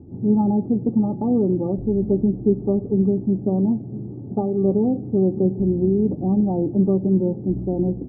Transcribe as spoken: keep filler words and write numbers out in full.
We want our kids to come out bilingual so that they can speak both English and Spanish, biliterate so that they can read and write in both English and Spanish.